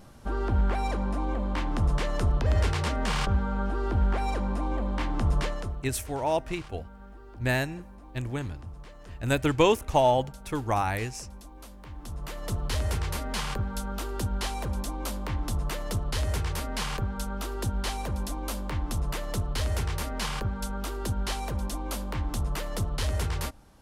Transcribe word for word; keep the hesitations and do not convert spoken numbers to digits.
is for all people, men and women, and that they're both called to rise